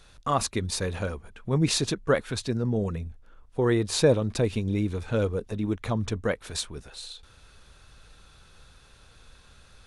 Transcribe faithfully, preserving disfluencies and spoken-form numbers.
"Ask him," said Herbert, "when we sit at breakfast in the morning," for he had said on taking leave of Herbert that he would come to breakfast with us.